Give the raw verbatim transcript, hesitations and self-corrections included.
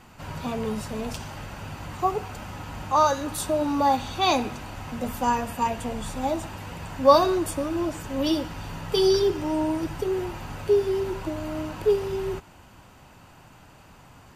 Tammy says. Hold on to my hand, the firefighter says. One, two, three. Beep, boo, beep, boo, beep.